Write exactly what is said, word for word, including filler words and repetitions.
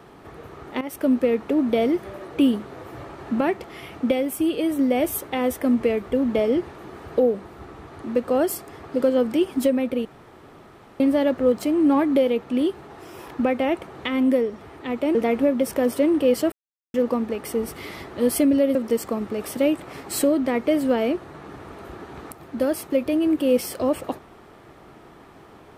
as compared to del T, but del C is less as compared to del O because because of the geometry. Planes are approaching not directly but at angle at an that we have discussed in case of complexes, uh, similar of this complex, right? So that is why the splitting in case of